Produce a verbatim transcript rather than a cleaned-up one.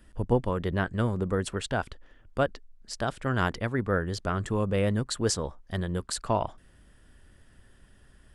Popopo did not know the birds were stuffed, but, stuffed or not, every bird is bound to obey a Knook's whistle and a Knook's call.